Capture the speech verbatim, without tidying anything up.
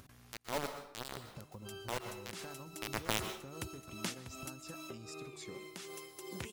Cuenta con un juzgado decano y dos juzgados de primera instancia e instrucción.